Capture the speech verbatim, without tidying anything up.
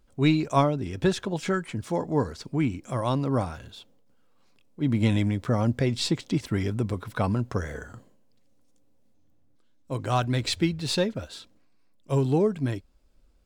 We are the Episcopal Church in Fort Worth. We are on the rise. We begin evening prayer on page sixty-three of the Book of Common Prayer. O God, make speed to save us. O Lord, make